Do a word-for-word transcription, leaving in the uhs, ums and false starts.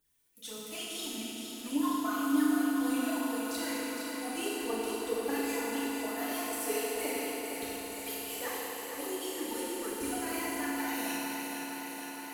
ᱡᱚᱛᱮ ᱤᱧ ᱱᱚᱣᱟ ᱵᱟᱝ ᱧᱟᱢᱚᱜ ᱯᱳᱭᱞᱳ ᱯᱚᱨᱡᱟᱭ ᱦᱩᱰᱤᱧ ᱵᱷᱚᱨᱛᱤ ᱴᱚᱴᱷᱟᱨᱮ ᱟᱢᱤᱡ ᱚᱱᱟ ᱨᱮᱭᱟᱜ ᱥᱟᱹᱨᱤᱛᱮ ᱫᱩᱠ ᱮᱢᱤᱧ ᱠᱮᱫᱟ᱾ ᱩᱱ ᱤᱧ ᱵᱟᱹᱧ ᱯᱟᱹᱛᱭᱟᱹᱣ ᱫᱟᱲᱮᱭᱟᱜ ᱠᱟᱱ ᱛᱟᱦᱮᱸ᱾